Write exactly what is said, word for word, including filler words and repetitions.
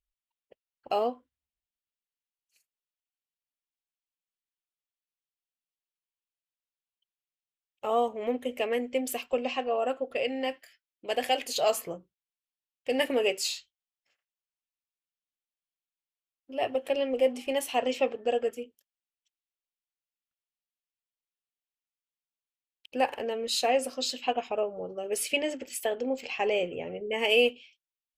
اه. اه، وممكن كمان تمسح كل حاجة وراك وكأنك ما دخلتش اصلا، كأنك ما جيتش. لا، بتكلم بجد، في ناس حريفة بالدرجة دي. لا، انا مش عايزة اخش في حاجة حرام والله، بس في ناس بتستخدمه في الحلال، يعني انها ايه،